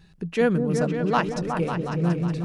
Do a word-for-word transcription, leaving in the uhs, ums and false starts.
The German was at the light again in the moment.